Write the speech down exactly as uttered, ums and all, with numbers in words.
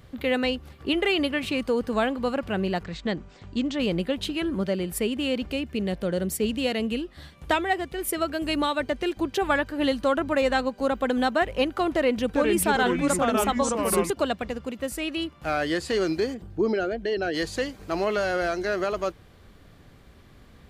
கிழமை இன்றைய நிகழ்ச்சியை தொகுத்து வழங்குபவர் பிரமிளா கிருஷ்ணன். இன்றைய நிகழ்ச்சியில் முதலில் செய்தி அறிக்கை, பின்னர் தொடரும் செய்தி அரங்கில் தமிழகத்தில் சிவகங்கை மாவட்டத்தில் குற்ற வழக்குகளில் தொடர்புடையதாக கூறப்படும் நபர் என்கவுண்டர் என்று போலீசாரால் கூறப்படும் சம்பவம் சுட்டுக் கொல்லப்பட்டது குறித்த செய்தி. எஸ்ஐ வந்து பூமிநாதன், டே நான் எஸ்ஐ நம்மள அங்க வேலை பார்த்து